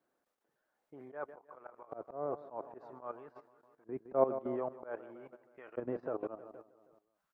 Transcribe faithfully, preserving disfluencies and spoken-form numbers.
Il y a pour collaborateurs son fils Maurice, Victor Guillaume Barrier et René Sergent.